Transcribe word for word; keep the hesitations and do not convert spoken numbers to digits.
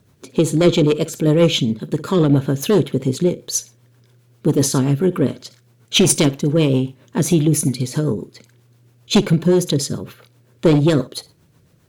his leisurely exploration of the column of her throat with his lips. With a sigh of regret, she stepped away as he loosened his hold. She composed herself, then yelped,